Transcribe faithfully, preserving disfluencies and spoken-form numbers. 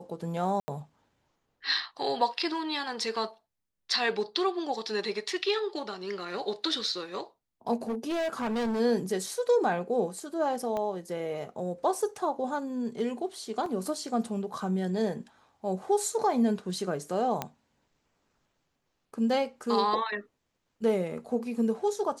거든요. 어 마케도니아는 제가 잘 못 들어본 것 같은데 되게 특이한 곳 아닌가요? 어떠셨어요? 어 거기에 가면은 이제 수도 말고 수도에서 이제 어 버스 타고 한 일곱 시간, 여섯 시간 정도 가면은 어 호수가 있는 도시가 있어요. 근데 그 아 네, 거기 근데 호수가